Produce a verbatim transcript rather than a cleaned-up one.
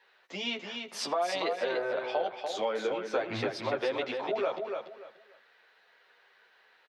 Die, die zwei äh, Hauptsäulen, sage ich jetzt mal, wäre mir die Cola.